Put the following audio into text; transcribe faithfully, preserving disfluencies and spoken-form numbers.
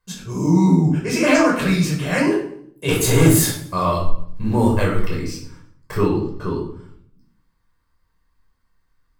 Ooh, is it Heracles again? It is. Oh, more Heracles. Cool, cool.